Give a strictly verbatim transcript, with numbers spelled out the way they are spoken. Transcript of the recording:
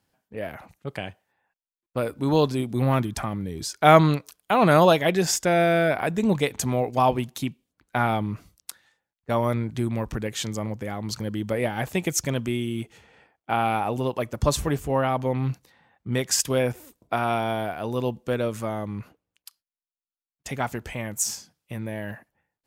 Yeah. Okay. But we will do. We want to do Tom news. Um, I don't know. Like I just. Uh, I think we'll get into more while we keep. Um, going do more predictions on what the album's going to be. But yeah, I think it's going to be uh, a little like the Plus forty-four album mixed with uh, a little bit of um, Take Off Your Pants in there.